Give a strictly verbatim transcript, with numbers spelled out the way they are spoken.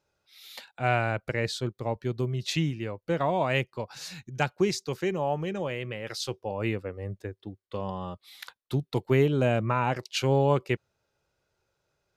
eh, presso il proprio domicilio. Però ecco, da questo fenomeno è emerso poi ovviamente tutto, tutto quel marcio che